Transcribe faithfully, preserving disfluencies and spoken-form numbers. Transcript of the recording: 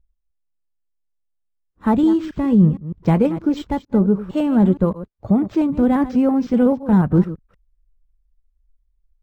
ハリースタイン、ジャデンクシュタット・ブッヘンワルト、コンツェントラーツヨンスローカーブフ。